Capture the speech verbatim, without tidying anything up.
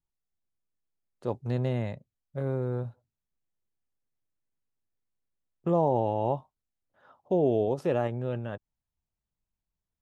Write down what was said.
จบแน่ๆเออเหรอโอ้โฮเสียดายเงินอะ